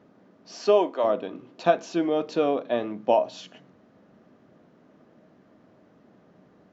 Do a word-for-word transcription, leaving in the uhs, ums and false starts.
Seoul Garden, Tatsumoto and Bosch.